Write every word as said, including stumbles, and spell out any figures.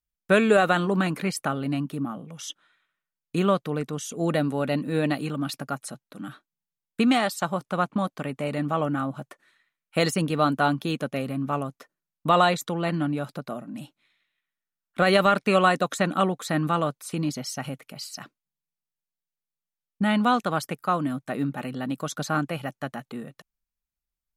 Pöllyävän lumen kristallinen kimallus. Ilotulitus uuden vuoden yönä ilmasta katsottuna. Pimeässä hohtavat moottoriteiden valonauhat. Helsinki-Vantaan kiitoteiden valot. Valaistu lennonjohtotorni. Rajavartiolaitoksen aluksen valot sinisessä hetkessä. Näin valtavasti kauneutta ympärilläni, koska saan tehdä tätä työtä.